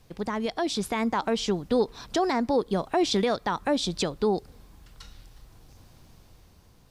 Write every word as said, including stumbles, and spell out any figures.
北部大约二十三到二十五度，中南部有二十六到二十九度。